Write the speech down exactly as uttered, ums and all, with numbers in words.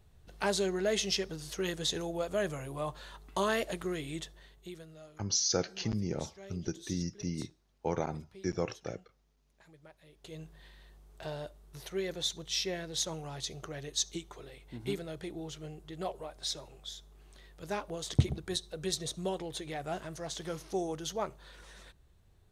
As a relationship of the three of us, it all worked very, very well. I agreed, even though... Amser cinio yn dy di di o ran diddordeb. And with Matt Aitken, uh, the three of us would share the songwriting credits equally, mm-hmm. even though Pete Waterman did not write the songs. But that was to keep the bus business model together and for us to go forward as one.